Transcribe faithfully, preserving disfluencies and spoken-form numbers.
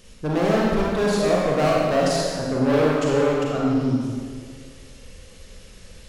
The man picked us up about dusk at the Royal George on the Heath.